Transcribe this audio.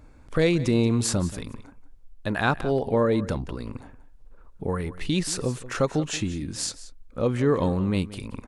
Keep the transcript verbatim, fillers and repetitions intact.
Pray dame something, an apple or a dumpling, or a piece of truckle cheese of your own making.